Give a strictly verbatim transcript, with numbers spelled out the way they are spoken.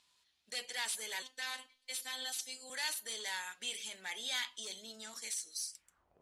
Detrás del altar están las figuras de la Virgen María y el Niño Jesús.